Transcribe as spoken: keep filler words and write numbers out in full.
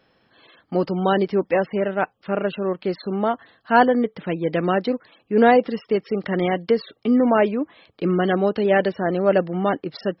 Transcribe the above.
mootummaan Itoophiyaa seera farra shororkeessummaa haala inni itti fayyadamaa jiru United Statesin kan yaaddessu innumaayyuu dhimma namoota yaada isaanii walabummaan ibsachuu